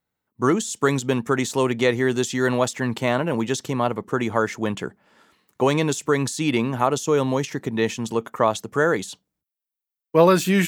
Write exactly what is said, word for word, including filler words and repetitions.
Bruce, spring's been pretty slow to get here this year in Western Canada, and we just came out of a pretty harsh winter. Going into spring seeding, how do soil moisture conditions look across the prairies? Well, as usual,